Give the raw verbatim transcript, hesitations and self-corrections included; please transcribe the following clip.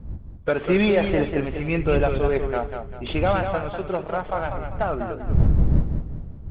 Percibías el estremecimiento de las ovejas y llegaban hasta nosotros ráfagas de establo.